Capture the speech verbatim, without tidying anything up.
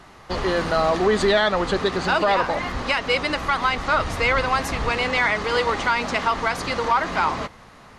In uh, Louisiana, which I think is incredible. Oh, yeah. yeah, they've been the frontline folks. They were the ones who went in there and really were trying to help rescue the waterfowl.